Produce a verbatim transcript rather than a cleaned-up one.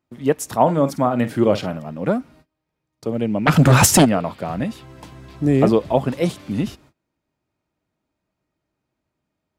jetzt trauen wir uns mal an den Führerschein ran, oder? Sollen wir den mal machen? Du hast den ja noch gar nicht. Nee. Also auch in echt nicht.